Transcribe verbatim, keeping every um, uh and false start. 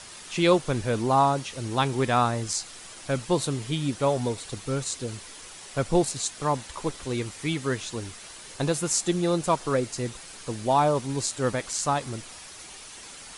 She opened her large and languid eyes. Her bosom heaved almost to bursting. Her pulses throbbed quickly and feverishly, and as the stimulant operated, the wild luster of excitement